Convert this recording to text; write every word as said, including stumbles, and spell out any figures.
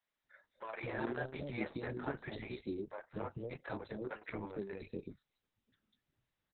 Mariana begins the conversation, but not without a controversy.